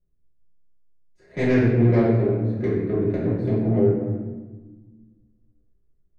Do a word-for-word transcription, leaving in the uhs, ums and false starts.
géneros muy raros de la música electrónica, ¿no? Que son como